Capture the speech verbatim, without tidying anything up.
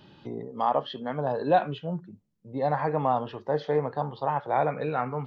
ما اعرفش بنعملها، لا مش ممكن. دي انا حاجه ما ما شفتهاش في اي مكان بصراحه في العالم الا عندهم.